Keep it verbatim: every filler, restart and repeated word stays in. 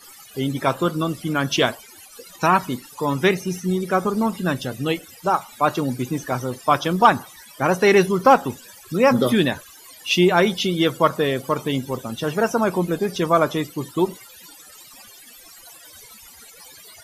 indicatori non-financiari. Trafic, conversii sunt indicatori non-financiari. Noi, da, facem un business ca să facem bani, dar asta e rezultatul, nu e acțiunea. Da. Și aici e foarte, foarte important. Și aș vrea să mai completez ceva la ce ai spus tu.